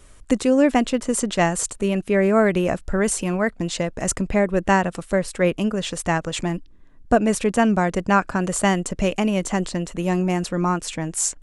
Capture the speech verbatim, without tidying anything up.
The jeweler ventured to suggest the inferiority of Parisian workmanship as compared with that of a first-rate English establishment, but Mister Dunbar did not condescend to pay any attention to the young man's remonstrance.